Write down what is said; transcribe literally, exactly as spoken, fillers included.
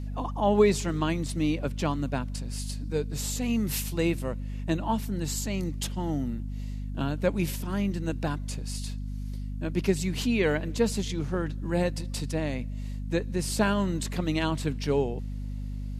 always reminds me of John the Baptist. The, the same flavor and often the same tone uh, that we find in the Baptist. Uh, because you hear, and just as you heard read today, the, the sound coming out of Joel,